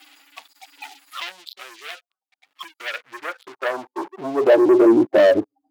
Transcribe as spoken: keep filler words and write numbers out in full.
diversi campi in modelli militari.